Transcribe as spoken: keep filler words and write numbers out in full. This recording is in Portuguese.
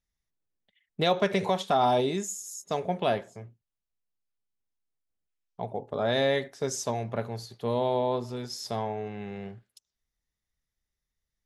Neopentecostais são complexos. São complexas, são preconceituosas, são.